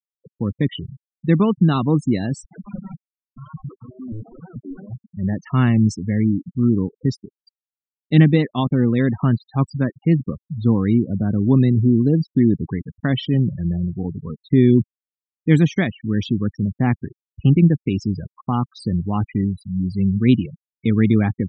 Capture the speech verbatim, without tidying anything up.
for fiction. They're both novels, yes, and at times very brutal histories. In a bit, author Laird Hunt talks about his book, Zori, about a woman who lives through the Great Depression and then World War Two. There's a stretch where she works in a factory, painting the faces of clocks and watches using radium, a radioactive